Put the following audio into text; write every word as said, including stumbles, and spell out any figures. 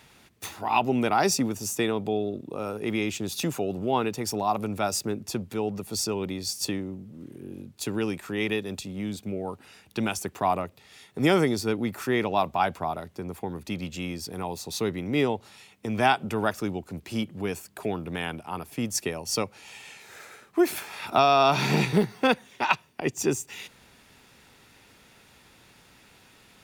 problem that I see with sustainable uh, aviation is twofold. One, it takes a lot of investment to build the facilities to to really create it and to use more domestic product. And the other thing is that we create a lot of byproduct in the form of D D Gs and also soybean meal, and that directly will compete with corn demand on a feed scale. So, we've, uh, I just...